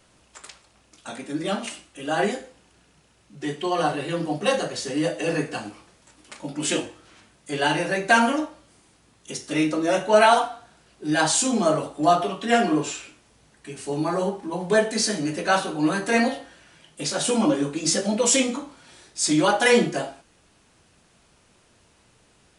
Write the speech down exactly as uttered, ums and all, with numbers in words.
Aquí tendríamos el área de toda la región completa, que sería el rectángulo. Conclusión, el área del rectángulo es treinta unidades cuadradas, la suma de los cuatro triángulos que forman los, los vértices, en este caso con los extremos, esa suma me dio quince punto cinco. Si yo a treinta